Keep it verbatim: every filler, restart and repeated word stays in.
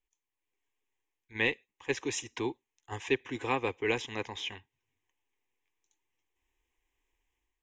Mais, presque aussitôt, un fait plus grave appela son attention.